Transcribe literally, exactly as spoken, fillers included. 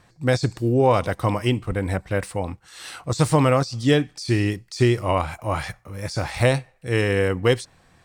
masse brugere, der kommer ind på den her platform. Og så får man også hjælp til, til at, at altså have øh, webs